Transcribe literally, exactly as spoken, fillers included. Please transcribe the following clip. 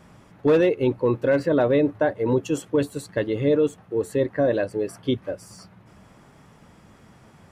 Puede encontrarse a la venta en muchos puestos callejeros o cerca de las mezquitas.